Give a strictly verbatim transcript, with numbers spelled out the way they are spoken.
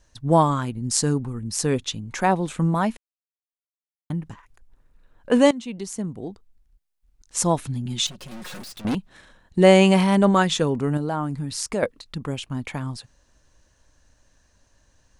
wide and sober and searching, travelled from my face and back. Then she dissembled, softening as she came close to me, laying a hand on my shoulder and allowing her skirt to brush my trousers.